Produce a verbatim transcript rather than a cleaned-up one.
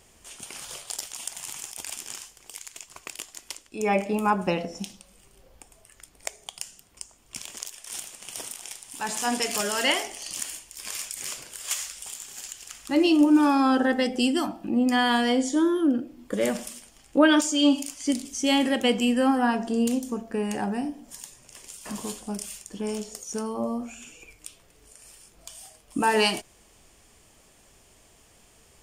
Y aquí más verde. Bastante colores. No hay ninguno repetido, ni nada de eso, creo. Bueno, sí, sí, sí hay repetido aquí, porque, a ver. cinco, cuatro, tres, dos. Vale.